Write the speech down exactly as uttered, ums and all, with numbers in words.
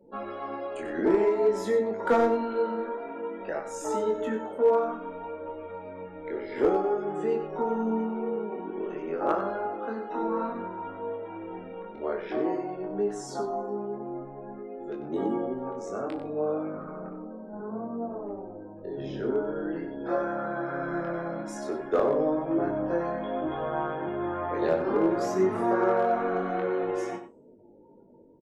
Tu es une conne, car si tu crois que je vais courir après toi, moi j'ai mes souvenirs à moi, et je les passe dans ma tête, rien ne s'efface.